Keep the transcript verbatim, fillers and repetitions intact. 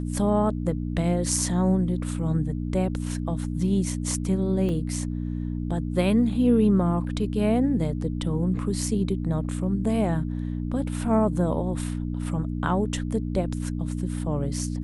thought the bell sounded from the depth of these still lakes, but then he remarked again that the tone proceeded not from there, but farther off, from out the depth of the forest.